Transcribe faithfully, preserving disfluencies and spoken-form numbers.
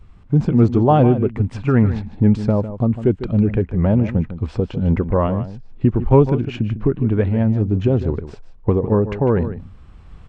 Vincent was delighted, but considering himself unfit to undertake the management of such an enterprise, he proposed that it should be put into the hands of the Jesuits, or the Oratorian.